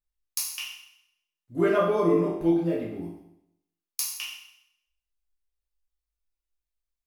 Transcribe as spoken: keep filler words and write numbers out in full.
Gwen aboro nopog nyadiboro.